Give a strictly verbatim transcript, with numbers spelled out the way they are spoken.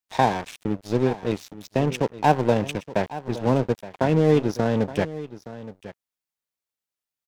hash to exhibit a substantial avalanche effect is one of its primary design objectives.